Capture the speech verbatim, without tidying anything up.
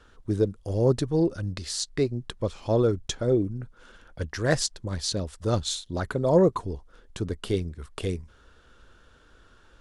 with an audible and distinct but hollow tone, addressed myself thus like an oracle to the King of Kings.